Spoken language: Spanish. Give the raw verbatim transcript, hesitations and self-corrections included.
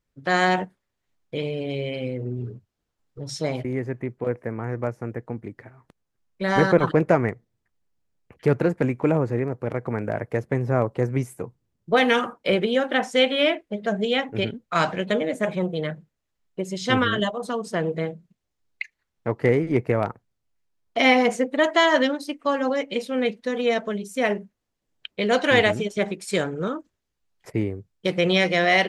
dar, eh, no sé, Sí, ese tipo de temas es bastante complicado. Ve, pero claro. cuéntame, ¿qué otras películas o series me puedes recomendar? ¿Qué has pensado? ¿Qué has visto? Bueno, eh, vi otra serie estos días que, Ujú, ah, pero también es argentina, que se llama ujú. La voz ausente. Ok, ¿y de qué va? Eh, se trata de un psicólogo, es una historia policial. El otro era Ujú, ciencia ficción, ¿no? sí, Que tenía que ver